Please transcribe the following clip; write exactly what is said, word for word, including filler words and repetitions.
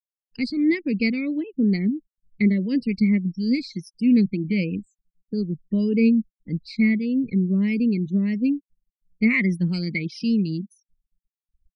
I shall never get her away from them, and I want her to have delicious do-nothing days, filled with boating and chatting and riding and driving. That is the holiday she needs.